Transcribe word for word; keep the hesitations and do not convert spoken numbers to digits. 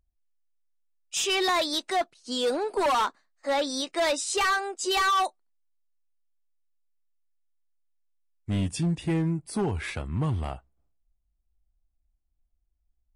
吃了一个苹果和一个香蕉。你今天做什么了？